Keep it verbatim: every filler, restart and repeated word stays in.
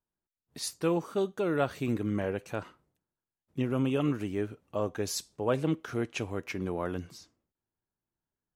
Is dócha go raching America, ní raibh mé an riamh agus bhailim cuairt a thabhairt New Orleans.